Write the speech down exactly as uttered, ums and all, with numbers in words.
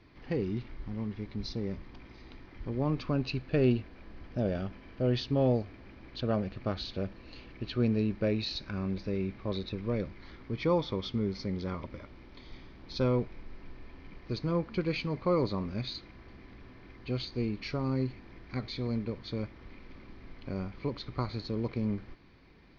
P, I don't know if you can see it, a one twenty p, there we are, very small ceramic capacitor between the base and the positive rail, which also smooths things out a bit. So there's no traditional coils on this, just the tri-axial inductor uh, flux capacitor looking